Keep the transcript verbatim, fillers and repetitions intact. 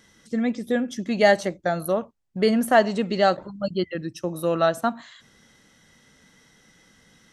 Değiştirmek istiyorum çünkü gerçekten zor. Benim sadece biri aklıma gelirdi çok zorlarsam.